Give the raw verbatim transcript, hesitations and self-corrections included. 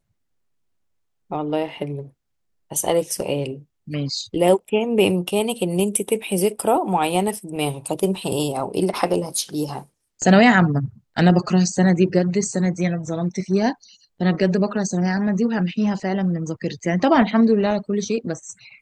والله حلو. أسألك سؤال. ماشي. لو كان بإمكانك إن أنت تمحي ذكرى معينة في دماغك، هتمحي إيه؟ أو إيه الحاجة اللي هتشيليها؟ ثانويه عامه. انا بكره السنه دي بجد، السنه دي انا اتظلمت فيها. فانا بجد بكره الثانويه عامه دي وهمحيها فعلا من ذاكرتي. يعني طبعا الحمد لله على كل شيء، بس